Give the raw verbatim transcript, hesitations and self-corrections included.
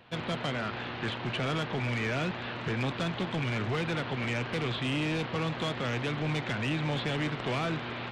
Para escuchar a la comunidad, pues no tanto como en el juez de la comunidad, pero sí de pronto a través de algún mecanismo, sea virtual,